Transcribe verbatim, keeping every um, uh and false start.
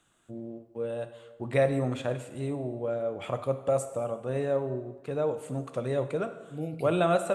و- وجري ومش عارف ايه و- وحركات بقى استعراضية وكده وفنون قتالية وكده، ممكن. ولا مثلا